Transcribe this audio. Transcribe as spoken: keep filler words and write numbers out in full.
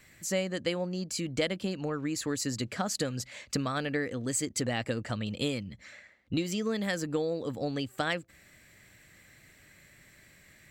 say that they will need to dedicate more resources to customs to monitor illicit tobacco coming in. New Zealand has a goal of only five